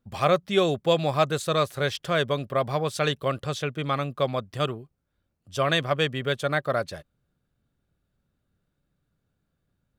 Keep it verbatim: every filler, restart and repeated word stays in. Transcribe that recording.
ଭାରତୀୟ ଉପମହାଦେଶର ଶ୍ରେଷ୍ଠ ଏବଂ ପ୍ରଭାବଶାଳୀ କଣ୍ଠଶିଳ୍ପୀମାନଙ୍କ ମଧ୍ୟରୁ ଜଣେ ଭାବେ ବିବେଚନା କରାଯାଏ ।